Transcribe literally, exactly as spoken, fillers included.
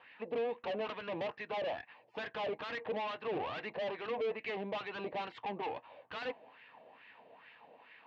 ಕನ್ನಡವನ್ನೇ ಮರ್ತಿದ್ದಾರೆ. ಸರ್ಕಾರಿ ಕಾರ್ಯಕ್ರಮವಾದರೂ ಅಧಿಕಾರಿಗಳು ವೇದಿಕೆ ಹಿಂಭಾಗದಲ್ಲಿ ಕಾಣಿಸಿಕೊಂಡು ಕಾರ್ಯ